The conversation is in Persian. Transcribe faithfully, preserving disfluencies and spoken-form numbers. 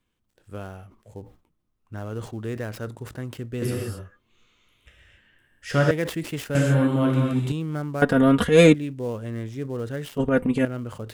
و خب نود خورده درصد گفتن که بذاره. شاید اگر توی کشور نرمالی بودیم من باید الان خیلی با انرژی بالاترش صحبت میکردم، به خاطر